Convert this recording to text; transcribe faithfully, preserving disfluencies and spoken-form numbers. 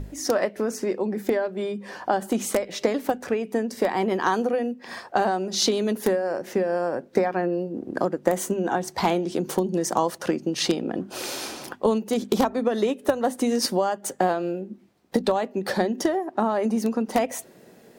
So etwas wie ungefähr wie äh, sich stellvertretend für einen anderen ähm, schämen, für, für deren oder dessen als peinlich empfundenes Auftreten schämen. Und ich, ich habe überlegt dann, was dieses Wort ähm, bedeuten könnte äh, in diesem Kontext.